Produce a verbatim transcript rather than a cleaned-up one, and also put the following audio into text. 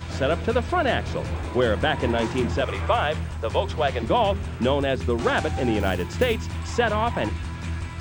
set up to the front axle, where back in nineteen seventy-five, the Volkswagen Golf, known as the Rabbit in the United States, set off and